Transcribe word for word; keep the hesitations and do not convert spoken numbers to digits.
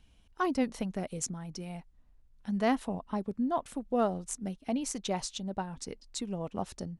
I don't think there is, my dear, and therefore I would not for worlds make any suggestion about it to Lord Lufton.